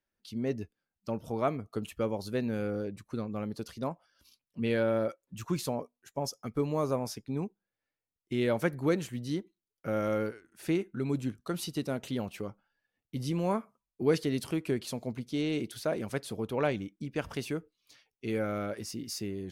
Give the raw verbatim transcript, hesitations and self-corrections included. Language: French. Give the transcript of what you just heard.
qui m'aident dans le programme, comme tu peux avoir Sven euh, du coup dans, dans la méthode Trident. Mais euh, du coup, ils sont, je pense, un peu moins avancés que nous. Et en fait, Gwen, je lui dis, euh, fais le module, comme si tu étais un client, tu vois. Et dis-moi où est-ce qu'il y a des trucs qui sont compliqués et tout ça. Et en fait, ce retour-là, il est hyper précieux. Et, euh, et c'est, c'est,